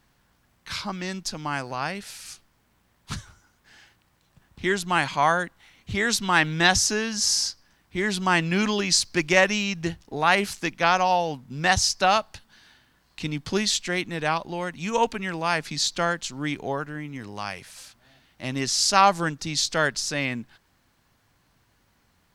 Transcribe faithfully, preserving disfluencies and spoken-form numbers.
come into my life. Here's my heart. Here's my messes. Here's my noodly spaghettied life that got all messed up. Can you please straighten it out, Lord? You open your life, he starts reordering your life. And his sovereignty starts saying,